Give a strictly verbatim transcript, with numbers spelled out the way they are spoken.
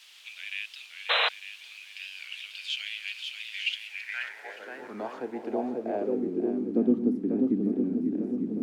Und nachher wiederum, ähm, dadurch, dass wir